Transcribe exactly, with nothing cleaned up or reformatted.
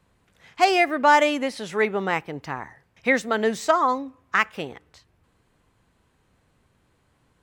Hey everybody, this is Reba McEntire. Here's my new song, I Can't.